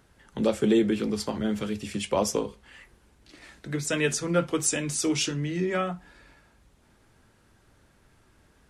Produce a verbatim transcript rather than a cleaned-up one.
Und dafür lebe ich und das macht mir einfach richtig viel Spaß auch. Du gibst dann jetzt hundert Prozent Social Media.